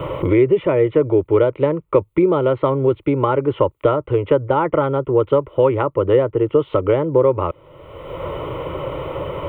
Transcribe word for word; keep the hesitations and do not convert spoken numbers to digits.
वेधशाळेच्या गोपुरांतल्यान कप्पीमाला सावन वचपी मार्ग सोंपता थंयच्या दाट रानांत वचप हो ह्या पदयात्रेचो सगळ्यात बरो भाग.